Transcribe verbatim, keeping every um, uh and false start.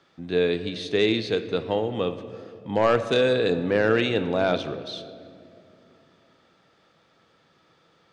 And uh, he stays at the home of Martha and Mary and Lazarus.